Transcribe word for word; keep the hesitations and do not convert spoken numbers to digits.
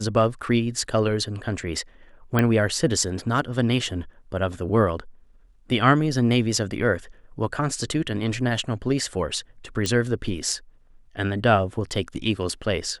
above creeds, colors, and countries, when we are citizens not of a nation, but of the world. The armies and navies of the earth will constitute an international police force to preserve the peace, and the dove will take the eagle's place.